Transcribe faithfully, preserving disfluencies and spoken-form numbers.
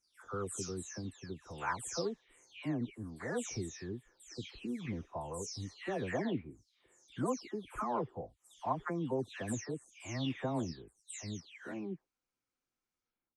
Parrots are very sensitive to lactose, and in rare cases, fatigue may follow instead of energy. Milk is powerful, offering both benefits and challenges, and it's strange